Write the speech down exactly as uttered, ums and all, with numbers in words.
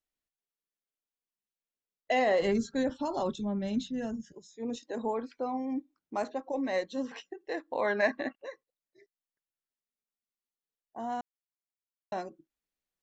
É, é isso que eu ia falar. Ultimamente, as- os filmes de terror estão mais pra comédia do que terror, né? Ah,